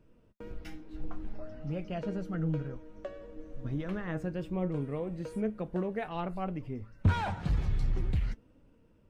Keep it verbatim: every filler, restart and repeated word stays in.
भैया कैसा चश्मा ढूंढ रहे हो? भैया मैं ऐसा चश्मा ढूंढ रहा हूँ जिसमें कपड़ों के आर पार दिखे।